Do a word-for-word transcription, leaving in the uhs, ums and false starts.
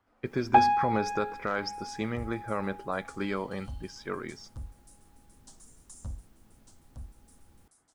It is this promise that drives the seemingly hermit-like Leo in this series.